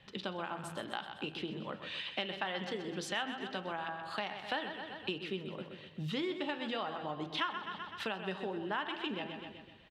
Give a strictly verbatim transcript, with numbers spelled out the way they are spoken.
utav våra anställda är kvinnor. Eller färre än tio procent utav våra chefer är kvinnor. Vi behöver göra vad vi kan för att behålla den kvinnliga